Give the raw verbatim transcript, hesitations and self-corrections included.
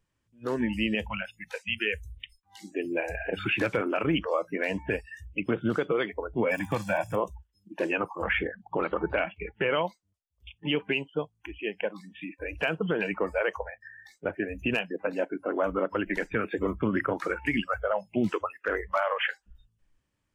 non in linea con le aspettative del, suscitate dall'arrivo a Firenze di questo giocatore che, come tu hai ricordato, l'italiano conosce con le proprie tasche. Però io penso che sia il caso di insistere. Intanto bisogna ricordare come la Fiorentina abbia tagliato il traguardo della qualificazione al secondo turno di Conference League, ma sarà un punto con il Ferencváros